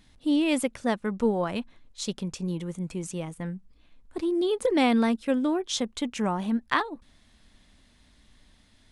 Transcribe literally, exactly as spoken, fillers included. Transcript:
"He is a clever boy," she continued with enthusiasm, "but he needs a man like your lordship to draw him out."